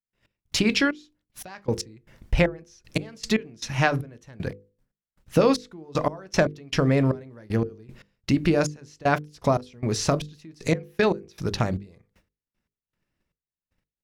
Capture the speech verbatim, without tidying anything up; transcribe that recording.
Teachers, faculty, parents, and students have been attending. Those schools are attempting to remain running regularly. D P S has staffed its classroom with substitutes and fill-ins for the time being.